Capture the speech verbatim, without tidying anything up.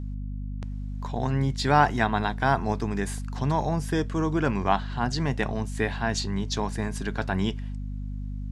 こんにちは、山中もとむです。この音声プログラムは初めて音声配信に挑戦する方に